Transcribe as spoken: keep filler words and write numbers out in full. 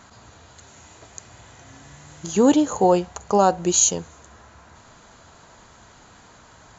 юрий хой кладбище